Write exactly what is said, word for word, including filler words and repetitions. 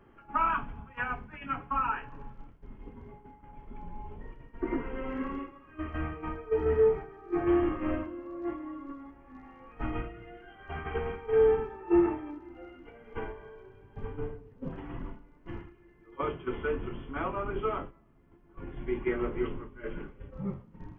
We have seen a fight. You lost your sense of smell, Alistair? Speak ill of your profession.